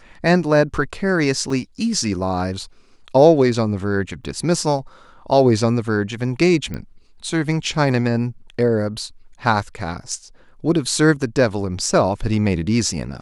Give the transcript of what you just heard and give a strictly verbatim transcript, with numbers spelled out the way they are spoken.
and led precariously easy lives, always on the verge of dismissal, always on the verge of engagement, serving Chinamen, Arabs, half-castes, would have served the devil himself had he made it easy enough.